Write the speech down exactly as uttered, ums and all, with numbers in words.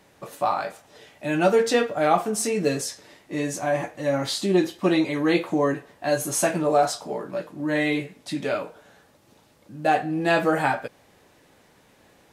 of five. And another tip, I often see this, is I, our students putting a re chord as the second to last chord, like re to do. That never happens.